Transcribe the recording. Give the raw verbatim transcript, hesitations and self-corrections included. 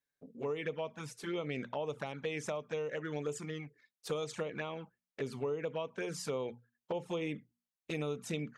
worried about this too. I mean, all the fan base out there, everyone listening to us right now is worried about this. So hopefully, you know, the team